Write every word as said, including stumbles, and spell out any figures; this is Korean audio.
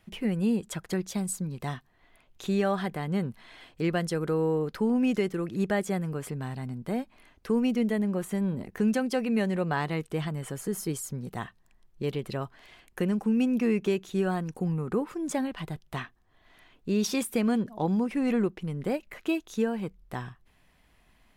표현이 적절치 않습니다. 기여하다는 일반적으로 도움이 되도록 이바지하는 것을 말하는데 도움이 된다는 것은 긍정적인 면으로 말할 때 한해서 쓸 수 있습니다. 예를 들어 그는 국민교육에 기여한 공로로 훈장을 받았다. 이 시스템은 업무 효율을 높이는 데 크게 기여했다.